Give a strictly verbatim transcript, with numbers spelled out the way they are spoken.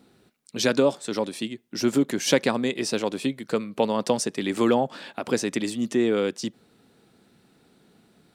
J'adore ce genre de figue. Je veux que chaque armée ait ce genre de figue, comme pendant un temps c'était les volants, après ça a été les unités euh, type